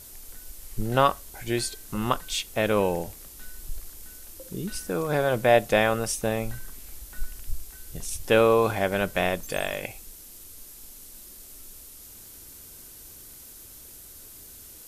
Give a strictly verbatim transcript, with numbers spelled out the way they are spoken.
Not produced much at all. Are you still having a bad day on this thing? You're still having a bad day.